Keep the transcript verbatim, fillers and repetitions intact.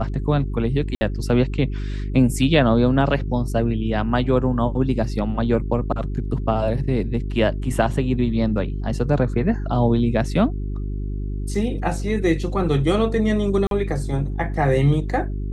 con el colegio, que ya tú sabías que en sí ya no había una responsabilidad mayor, una obligación mayor por parte de tus padres de, de qui- quizás seguir viviendo ahí. ¿A eso te refieres? ¿A obligación? Sí, así es. De hecho, cuando yo no tenía ninguna obligación académica,